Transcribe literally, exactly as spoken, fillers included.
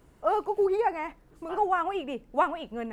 เออก็กูเหี้ยไงมึงก็วางไว้อีกดิวางไว้อีกเงิน